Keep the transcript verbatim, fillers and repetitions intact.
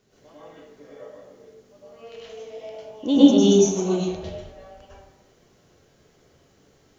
не действуй